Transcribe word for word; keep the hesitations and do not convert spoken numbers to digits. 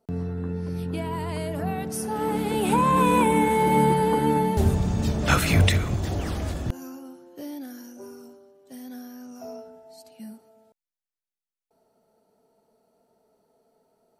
Love you too.